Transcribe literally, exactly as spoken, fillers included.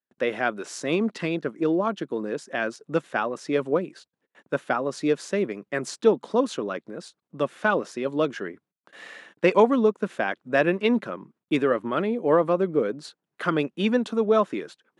They have the same taint of illogicalness as the fallacy of waste, the fallacy of saving, and still closer likeness, the fallacy of luxury. They overlook the fact that an income, either of money or of other goods, coming even to the wealthiest,